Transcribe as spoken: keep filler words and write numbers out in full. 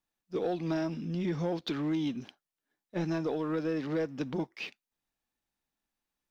The old man knew how to read, and had already read the book.